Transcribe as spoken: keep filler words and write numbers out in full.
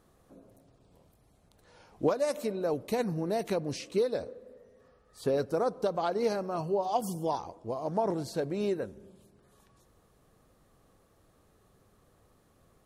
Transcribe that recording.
ولكن لو كان هناك مشكلة سيترتب عليها ما هو أفظع وأمر سبيلا